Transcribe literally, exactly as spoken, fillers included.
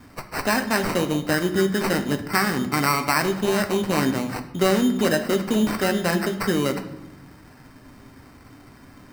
Start by shaving thirty-three percent with Prime on all body care and candles. Then get a fifteen stem bunch of tulips.